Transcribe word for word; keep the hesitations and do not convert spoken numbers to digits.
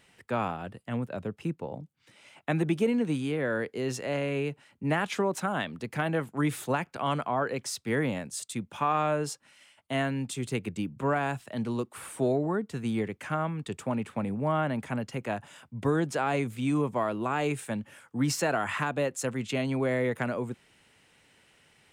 God and with other people. And the beginning of the year is a natural time to kind of reflect on our experience, to pause and to take a deep breath and to look forward to the year to come, to twenty twenty-one, and kind of take a bird's eye view of our life and reset our habits every January or kind of over